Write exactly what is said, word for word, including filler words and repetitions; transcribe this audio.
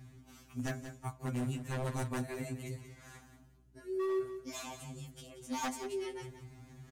De akkor nem hittél magadban eléggé? Hmm, lehet egyébként, lehet, hogy mindenben.